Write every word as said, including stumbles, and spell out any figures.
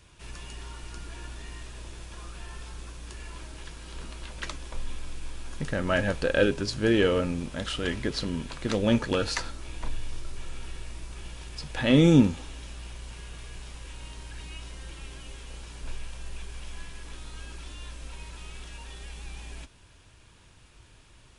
I think I might have to edit this video and actually get some get a link list. It's a pain.